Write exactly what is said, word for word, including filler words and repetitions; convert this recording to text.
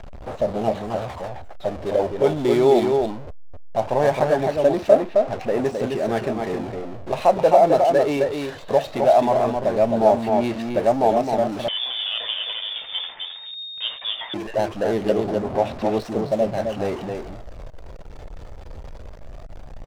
كربونات. فانت لو كل يوم يوم هتروحي حاجه مختلفه هتلاقي لسه في اماكن تاني لحد بقى ما تلاقي رحتي بقى مره مره تجمع في تجمع مثلا هتلاقي غير غير رحتي وسط البلد هتلاقي